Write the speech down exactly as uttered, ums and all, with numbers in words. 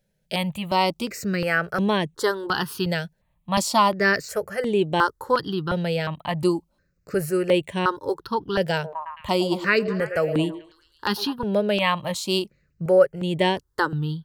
Antibiotics ꯃꯌꯥꯝ ꯑꯃ ꯆꯪꯕ ꯑꯁꯤꯅ ꯃꯁꯥꯗ ꯁꯣꯛꯍꯜꯂꯤꯕ ꯈꯣꯠꯂꯤꯕ ꯃꯌꯥꯝ ꯑꯗꯨ ꯈꯨꯖꯨ ꯂꯩꯈꯥꯝ ꯑꯣꯛꯊꯣꯛꯂꯒ ꯐꯩ ꯍꯥꯏꯗꯨꯅ ꯇꯧꯢ, ꯑꯁꯤꯒꯨꯝꯕ ꯃꯌꯥꯝ ꯑꯁꯤ ꯕꯣꯠꯅꯤꯗ ꯇꯝꯃꯤ꯫